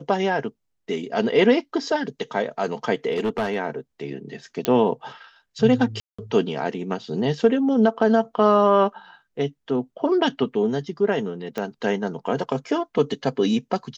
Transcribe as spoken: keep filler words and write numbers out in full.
バイアール っていう、あの エルエックスアール ってかいあの書いて L バイ R っていうんですけど、それが京都にありますね。それもなかなか、えっと、コンラッドと同じぐらいの値段帯なのかな。だから京都って多分一泊